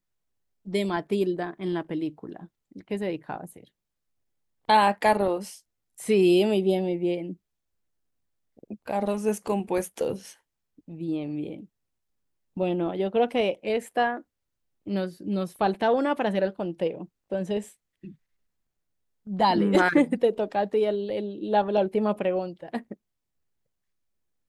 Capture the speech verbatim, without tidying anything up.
de Matilda en la película? ¿El que se dedicaba a hacer? Ah, carros, Sí, muy bien, muy bien. carros descompuestos. Bien, bien. Bueno, yo creo que esta nos, nos falta una para hacer el conteo. Entonces, dale, Ma- te toca a ti el, el- la, la última pregunta.